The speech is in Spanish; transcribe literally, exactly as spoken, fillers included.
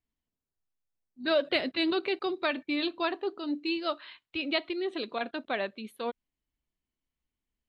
No, te- tengo que compartir el cuarto contigo. Ti- ya tienes el cuarto para ti solo.